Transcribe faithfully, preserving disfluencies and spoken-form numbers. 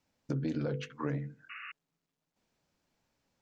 the village green